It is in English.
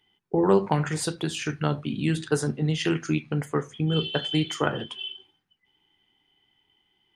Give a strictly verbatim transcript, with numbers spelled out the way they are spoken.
Oral contraceptives should not be used as an initial treatment for female athlete triad.